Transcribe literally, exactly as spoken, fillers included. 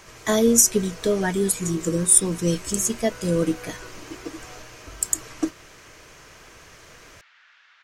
Ha escrito varios libros sobre física teórica.